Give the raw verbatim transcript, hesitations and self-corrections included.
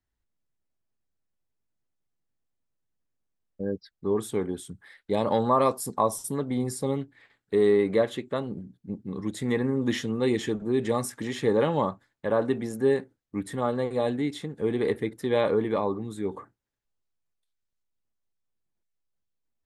Evet, doğru söylüyorsun. Yani onlar ats- aslında bir insanın e, gerçekten rutinlerinin dışında yaşadığı can sıkıcı şeyler ama herhalde bizde rutin haline geldiği için öyle bir efekti veya öyle bir algımız yok.